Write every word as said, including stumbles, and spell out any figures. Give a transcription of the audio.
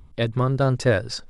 Edmond Dantes.